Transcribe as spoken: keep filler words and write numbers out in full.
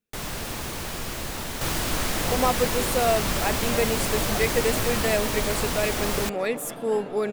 Cum a putut să atingă niște subiecte destul de înfricoșătoare pentru mulți, cu un